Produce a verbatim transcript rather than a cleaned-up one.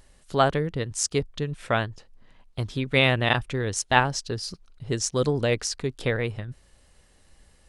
fluttered and skipped in front, and he ran after as fast as his little legs could carry him.